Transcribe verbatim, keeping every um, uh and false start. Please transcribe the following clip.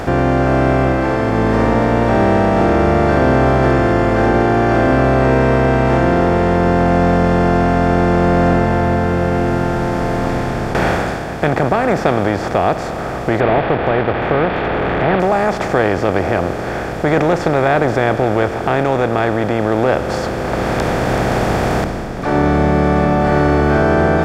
And combining some of these thoughts, we could also play the first and last phrase of a hymn. We could listen to that example with, "I know that my Redeemer lives."